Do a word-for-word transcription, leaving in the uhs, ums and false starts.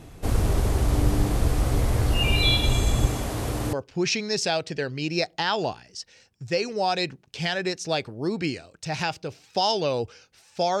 Are pushing this out to their media allies. They wanted candidates like Rubio to have to follow far